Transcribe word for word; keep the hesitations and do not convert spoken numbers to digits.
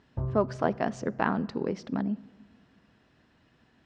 Folks like us are bound to waste money.